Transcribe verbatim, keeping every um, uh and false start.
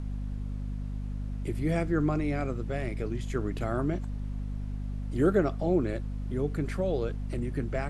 if you have your money out of the bank, at least your retirement, you're going to own it, you'll control it, and you can back